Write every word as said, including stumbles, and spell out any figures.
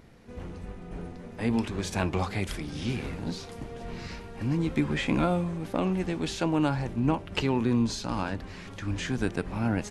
Able to withstand blockade for years. And then you'd be wishing, oh, if only there was someone I had not killed inside to ensure that the pirates